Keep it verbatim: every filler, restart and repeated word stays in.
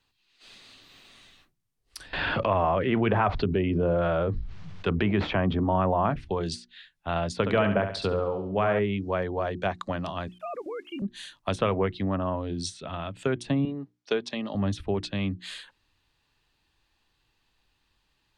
Oh, it would have to be the the biggest change in my life was, uh, so, so going, going back, back to way, way, way back when I started working. I started working when I was uh, thirteen, thirteen, almost fourteen.